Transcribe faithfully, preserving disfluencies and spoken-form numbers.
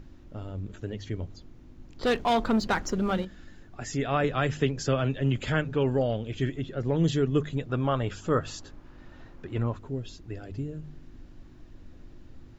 um, for the next few months. So it all comes back to the money. I see. I, I think so, and, and you can't go wrong if you if, as long as you're looking at the money first. But you know, of course, the idea